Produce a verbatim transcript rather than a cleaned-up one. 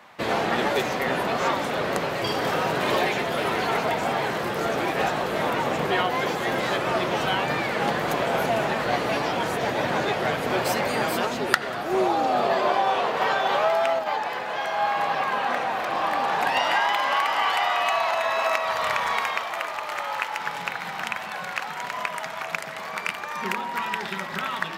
The Rough Riders are proud